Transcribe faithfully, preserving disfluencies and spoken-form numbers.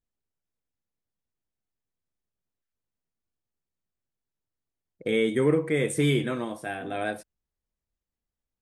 Eh, yo creo que sí, no, no, o sea, la verdad